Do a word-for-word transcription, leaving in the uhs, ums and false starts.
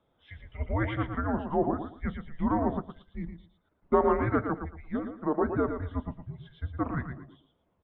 si s'introdueixen regles noves i es milloren les existents, de manera que podrien treballar més a dos mil sis-centes regles.